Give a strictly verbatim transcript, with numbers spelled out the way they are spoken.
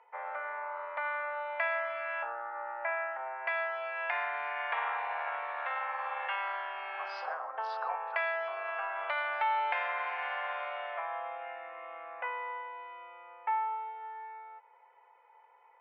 Sound Sculptor.